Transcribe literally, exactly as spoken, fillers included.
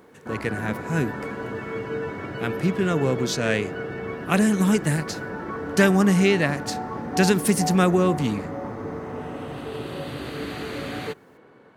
they're going to have hope. And people in our world will say, I don't like that, don't want to hear that, doesn't fit into my worldview.